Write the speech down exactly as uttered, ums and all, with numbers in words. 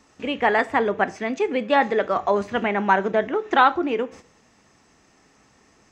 degree కళాశాలలో పరిశీలించి విద్యార్థులకు అవసరమైన మరుగుదొడ్లు, త్రాగునీరు